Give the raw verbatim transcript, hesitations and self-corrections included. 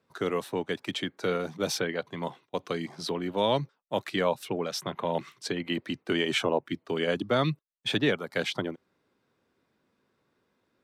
körről fogok egy kicsit beszélgetni ma Patai Zolival, aki a Flawless-nek a cégépítője és alapítója egyben, és egy érdekes, nagyon